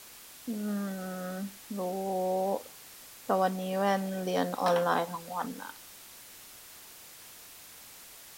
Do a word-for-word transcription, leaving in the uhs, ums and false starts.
อืมรู้แต่วันนี้แว่นเรียนออนไลน์ทั้งวันอะ